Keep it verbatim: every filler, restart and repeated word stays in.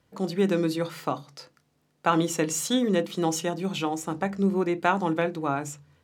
conduit à de mesures fortes. Parmi celles-ci, une aide financière d'urgence, un P A C Nouveau Départ dans le Val d'Oise,